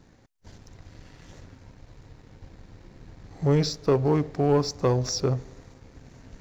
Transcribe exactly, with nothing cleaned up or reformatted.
мы с тобой по остался